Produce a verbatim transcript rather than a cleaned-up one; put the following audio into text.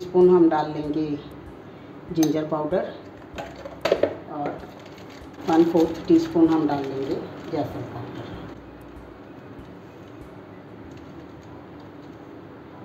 Spoon हम डाल लेंगे जिंजर पाउडर और वन फोर्थ टी स्पून हम डाल लेंगे जायफल पाउडर।